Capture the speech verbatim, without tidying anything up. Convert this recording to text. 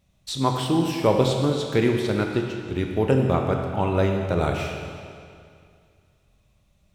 مخصوٗص شعبس منٛز کٔرِو صنعتٕچ رپورٹن باپتھ آن لائن تلاش۔